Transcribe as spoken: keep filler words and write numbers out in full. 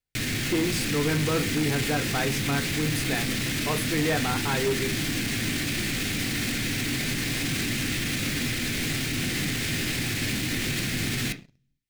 तेईस नोभेम्बर दुई हजार बाईसमा क्वीन्सल्यान्ड, अस्ट्रेलियामा आयोजित